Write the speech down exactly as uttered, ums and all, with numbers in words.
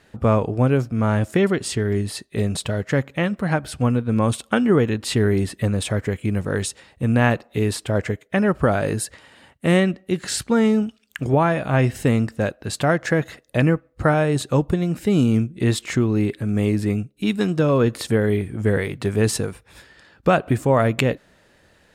about one of my favorite series in Star Trek, and perhaps one of the most underrated series in the Star Trek universe, and that is Star Trek Enterprise, and explain why I think that the Star Trek Enterprise opening theme is truly amazing, even though it's very, very divisive. But before I get